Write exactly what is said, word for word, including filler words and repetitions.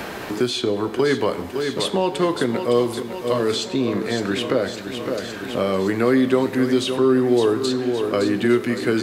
this silver play button, a small token of our esteem and respect. Uh, we know you don't do this for rewards, uh, you do it because